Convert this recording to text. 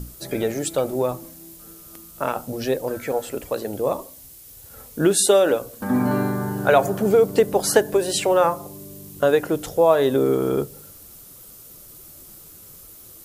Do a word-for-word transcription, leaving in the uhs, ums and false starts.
parce qu'il y a juste un doigt à bouger, en l'occurrence le troisième doigt. Le sol, alors vous pouvez opter pour cette position-là, avec le trois et le,